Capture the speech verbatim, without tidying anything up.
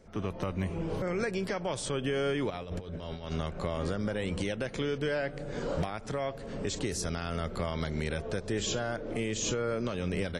tudott adni? Leginkább az, hogy jó állapotban vannak az embereink, érdeklődőek, bátrak, és készen állnak a megmérettetésre, és nagyon érdekes